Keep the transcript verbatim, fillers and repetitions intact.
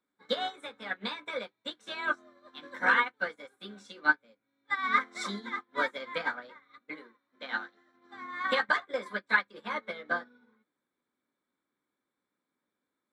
gaze at their mantle of pictures, and cry for the things she wanted. She was a very blueberry. Her butlers would try to help her, but